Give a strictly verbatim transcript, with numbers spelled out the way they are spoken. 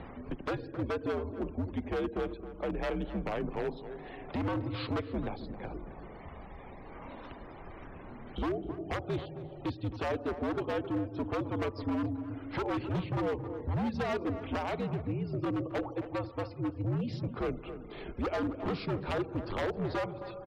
Mit bestem Wetter und gut gekeltert einen herrlichen Wein raus, den man sich schmecken lassen kann. So, hoffe ich, ist die Zeit der Vorbereitung zur Konfirmation für euch nicht nur Mühsal und Plage gewesen, sondern auch etwas, was ihr genießen könnt, wie einen frischen, kalten Traubensaft